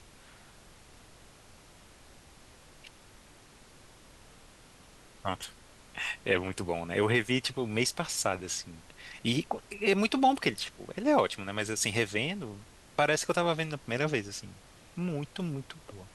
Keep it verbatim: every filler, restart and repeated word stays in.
Pronto. É muito bom, né? Eu revi, tipo, mês passado, assim. E co- é muito bom, porque ele, tipo, ele é ótimo, né? Mas, assim, revendo, parece que eu tava vendo na primeira vez, assim. Muito, muito boa.